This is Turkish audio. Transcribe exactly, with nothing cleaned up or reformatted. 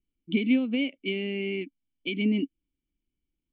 geliyor ve e, elinin